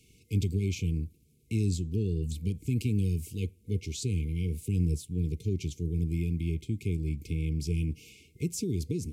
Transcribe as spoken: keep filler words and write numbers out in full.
integration is Wolves, but thinking of like what you're saying, I have a friend that's one of the coaches for one of the N B A two K League teams, and it's serious business.